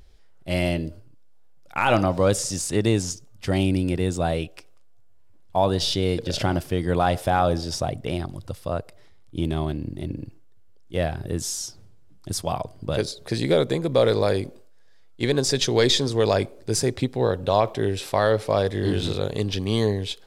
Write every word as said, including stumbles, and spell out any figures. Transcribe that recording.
And I don't know, bro. It's just, it is draining. It is like all this shit, yeah. just trying to figure life out is just like, damn, what the fuck, you know? And, and yeah, it's, it's wild. But Cause, cause you got to think about it. Like, even in situations where, like, let's say people are doctors, firefighters, mm-hmm. uh, engineers,